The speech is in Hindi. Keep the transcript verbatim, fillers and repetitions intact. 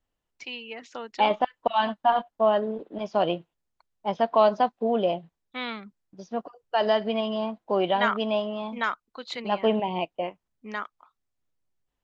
ठीक है, सोचो। ऐसा कौन सा फल, नहीं सॉरी, ऐसा कौन सा फूल है हम्म। जिसमें कोई कलर भी नहीं है, कोई ना। रंग भी नहीं है, ना, कुछ नहीं ना है। कोई महक है? ना।